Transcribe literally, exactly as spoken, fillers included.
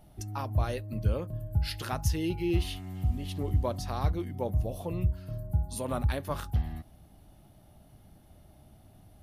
Mitarbeitende strategisch nicht nur über Tage, über Wochen, sondern einfach